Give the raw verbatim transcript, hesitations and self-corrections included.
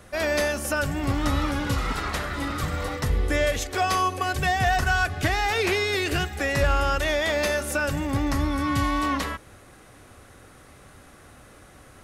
देश कौम दे राखे ही हथियारे सन।